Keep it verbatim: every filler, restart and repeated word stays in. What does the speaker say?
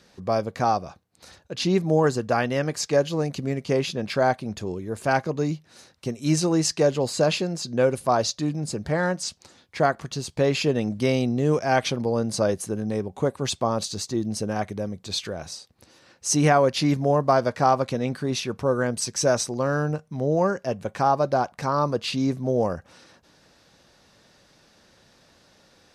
by Vicava. Achieve More is a dynamic scheduling, communication, and tracking tool. Your faculty can easily schedule sessions, notify students and parents, track participation, and gain new actionable insights that enable quick response to students in academic distress. See how Achieve More by Vicava can increase your program's success. Learn more at vicava dot com. Achieve More.